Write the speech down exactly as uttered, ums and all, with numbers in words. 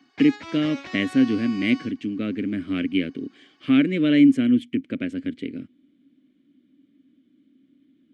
Trip का पैसा जो है मैं खर्चूंगा अगर मैं हार गया तो, हारने वाला इंसान उस ट्रिप का पैसा खर्चेगा।